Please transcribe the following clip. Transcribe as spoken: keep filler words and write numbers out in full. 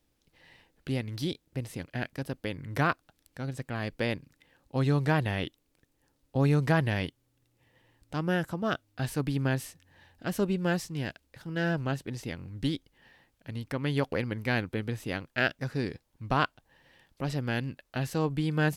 เปลี่ยนกิเป็นเสียงอะก็จะเป็นกะก็จะกลายเป็นโอโยกะไนโอโยกะไนต่อมาคำว่าอาโซบิมัสอาโซบิมัสเนี่ยข้างหน้ามัสเป็นเสียงบิอันนี้ก็ไม่ยกเว้นเหมือนกันเป็นเป็นเสียงอะก็คือบะเพราะฉะนั้นอาโซบิมัส